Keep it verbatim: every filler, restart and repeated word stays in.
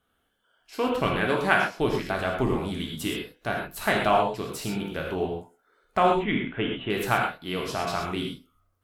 说 tornado catch 或许大家不容易理解，但菜刀就亲民得多。刀具可以切菜，也有杀伤力。